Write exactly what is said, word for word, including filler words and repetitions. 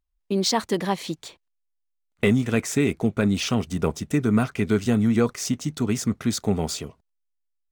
Une charte graphique. N Y C et compagnie change d'identité de marque et devient New York City Tourism plus Convention.